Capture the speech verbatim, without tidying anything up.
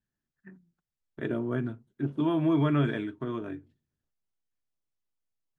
Pero bueno, estuvo muy bueno el, el juego de ahí.